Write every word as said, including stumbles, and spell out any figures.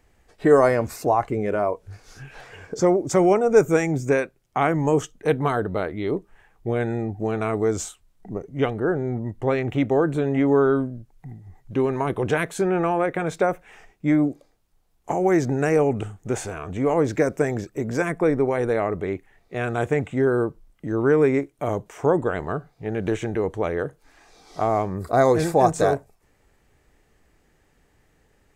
here I am flocking it out. So, so one of the things that I most admired about you when when I was younger and playing keyboards and you were doing Michael Jackson and all that kind of stuff, you always nailed the sounds. You always got things exactly the way they ought to be. And I think you're you're really a programmer in addition to a player. Um, I always and, fought and so, that.